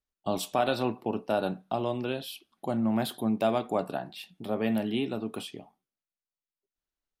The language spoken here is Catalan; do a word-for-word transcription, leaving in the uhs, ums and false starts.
Els pares el portaren a Londres quan només comptava quatre anys, rebent allí l'educació.